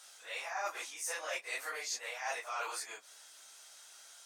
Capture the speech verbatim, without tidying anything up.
They have, but he said, like, the information they had, they thought it was a good...